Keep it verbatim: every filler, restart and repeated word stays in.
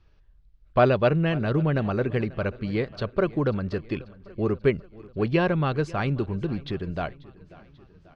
பல வர்ண நறுமண மலர்களைப் பரப்பிய சப்ரகூட மஞ்சத்தில் ஒரு பெண் ஒய்யாரமாக சாய்ந்து கொண்டு வீற்றிருந்தாள்.